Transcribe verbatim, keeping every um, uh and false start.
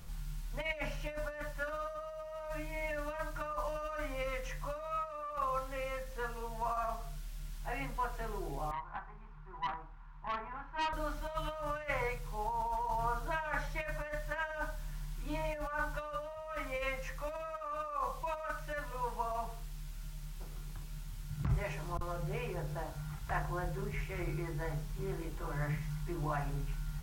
не щебетов Іванко Оєчко не цілував. А він поцілував, а тоді співай. Ой, у саду соловейко защебетав Іванко Оєчко поцілував. Де ж молодий, оце так ведуть ще і за стіл і теж співають.